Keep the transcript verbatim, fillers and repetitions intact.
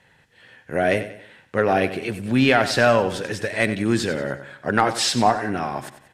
right? But like, if we ourselves as the end user are not smart enough